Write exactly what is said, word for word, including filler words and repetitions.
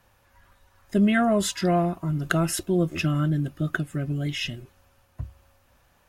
The murals draw on the Gospel of John and the Book of Revelation.